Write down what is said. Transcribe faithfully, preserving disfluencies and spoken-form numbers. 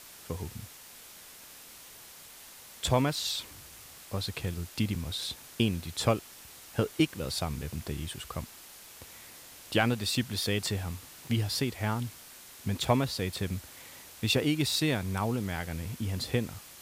forhåbentlig. Thomas, også kaldet Didymos, en af de tolv, havde ikke været sammen med dem, da Jesus kom. De andre disciple sagde til ham, vi har set Herren. Men Thomas sagde til dem, hvis jeg ikke ser navlemærkerne i hans hænder,